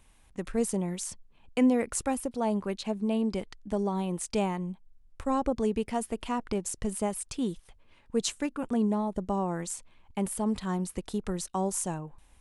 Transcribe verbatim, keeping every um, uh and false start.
The prisoners, in their expressive language, have named it the Lion's Den, probably because the captives possess teeth, which frequently gnaw the bars, and sometimes the keepers also.